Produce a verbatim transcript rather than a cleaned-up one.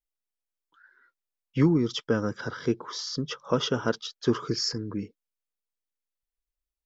Юу ирж байгааг харахыг хүссэн ч хойшоо харж зүрхэлсэнгүй.